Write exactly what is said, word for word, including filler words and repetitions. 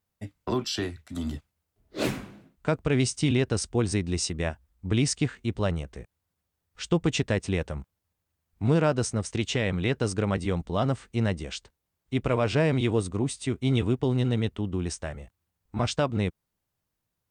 Лучшие книги. Как провести лето с пользой для себя, близких и планеты? Что почитать летом? Мы радостно встречаем лето с громадьем планов и надежд. И провожаем его с грустью и невыполненными ту-ду листами. Масштабные